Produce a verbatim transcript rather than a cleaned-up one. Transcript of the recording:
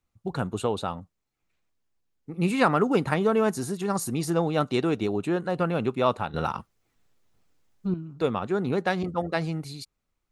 不可能不受伤。你去想嘛，如果你谈一段恋爱只是就像史密斯任务一样叠对叠，我觉得那段恋爱你就不要谈了啦。嗯，对嘛，就是你会担心东担心西，